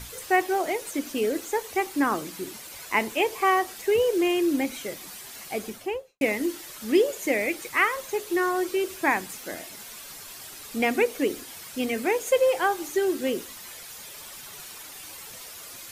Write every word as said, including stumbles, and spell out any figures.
Federal Institutes of Technology, and it has three main missions: education, research, and technology transfer. Number three, University of Zurich.